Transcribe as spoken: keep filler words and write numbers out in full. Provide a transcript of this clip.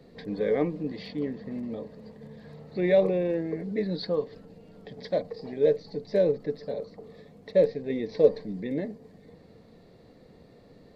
and they rampen die Schienen von dem Markt. So alle bis ins Hof. Der Tag, das ist die letzte Zeit, der Tag. Das ist der Jesod von Binnen.